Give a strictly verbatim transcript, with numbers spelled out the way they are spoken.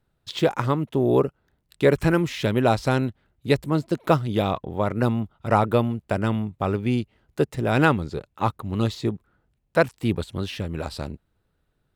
چھےٚ اَہم طور کیرتھنم شٲمِل آسان، یَتھ منٛز نہٕ کانٛہہ یا ورنم، راگم، تنم، پلوی تہٕ تھِلانہ منٛز اکھ مُنٲسِب ترتیٖبس منٛز شٲمِل آسان۔